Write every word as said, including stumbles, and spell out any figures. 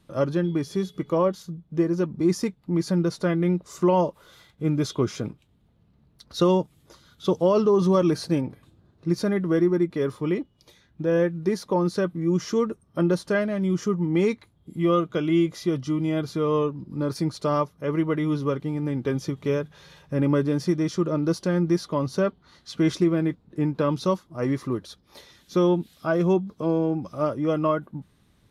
urgent basis because there is a basic misunderstanding flaw in this question. So, so all those who are listening, listen it very, very carefully, that this concept you should understand and you should make your colleagues, your juniors, your nursing staff, everybody who is working in the intensive care and emergency, they should understand this concept, especially when it in terms of I V fluids. So I hope um, uh, you are not